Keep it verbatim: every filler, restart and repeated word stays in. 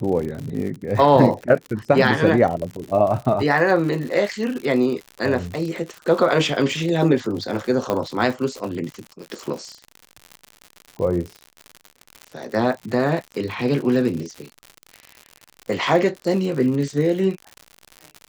هو يعني آه، كارت السحب يعني أنا سريع على طول، آه. يعني أنا من الآخر يعني أنا في آه. أي حتّة في الكوكب أنا مش ه مش هاشيل هَم الفلوس، أنا كده خلاص معايا فلوس unlimited ما بتخلصش. كويس. فده ده الحاجة الأولى بالنسبة لي. الحاجة التانية بالنسبة لي